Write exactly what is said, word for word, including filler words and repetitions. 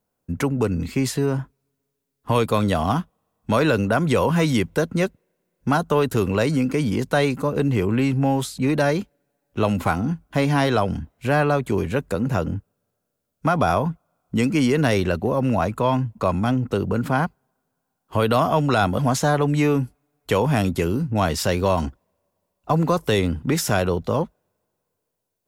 trung bình khi xưa. Hồi còn nhỏ, mỗi lần đám giỗ hay dịp Tết nhất, má tôi thường lấy những cái dĩa tây có in hiệu Limos dưới đáy, lòng phẳng hay hai lòng ra lau chùi rất cẩn thận. Má bảo những cái dĩa này là của ông ngoại con còn mang từ bên Pháp. Hồi đó ông làm ở Hỏa Xa Đông Dương, chỗ hàng chữ ngoài Sài Gòn. Ông có tiền, biết xài đồ tốt.